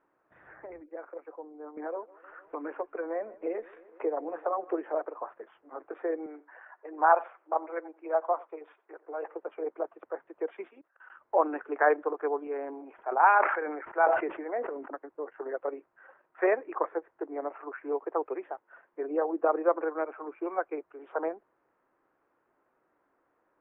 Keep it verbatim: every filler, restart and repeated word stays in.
El viatge com denominar-ho, el més sorprenent és que damunt estava autoritzada per Costes. Nosaltres en, en març vam remitir a Costes el pla d'explotació de platges per aquest exercici, on explicàvem tot el que volíem instal·lar, fer en les platges i demés, on aquest és obligatori fer, i Costes tenia una resolució que t'autoritza. El dia vuit d'abril vam rebre una resolució en la que precisament